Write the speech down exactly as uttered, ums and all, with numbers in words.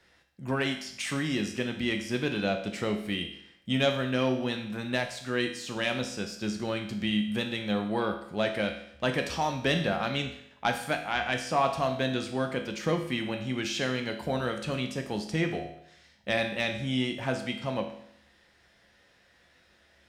great tree is going to be exhibited at the trophy. You never know when the next great ceramicist is going to be vending their work, like a like a Tom Benda. I mean, I, fa- I saw Tom Benda's work at the trophy when he was sharing a corner of Tony Tickle's table. And and he has become a